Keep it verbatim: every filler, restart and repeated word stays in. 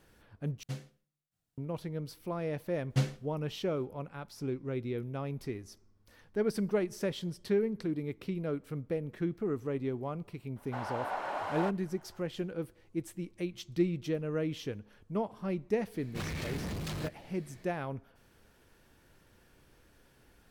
And Nottingham's Fly F M won a show on Absolute Radio nineties. There were some great sessions too, including a keynote from Ben Cooper of Radio one kicking things off. I learned his expression of it's the H D generation, not high def in this case, but heads down.